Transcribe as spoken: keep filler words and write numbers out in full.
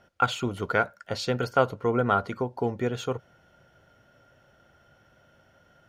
A Suzuka è sempre stato problematico compiere sorpassi.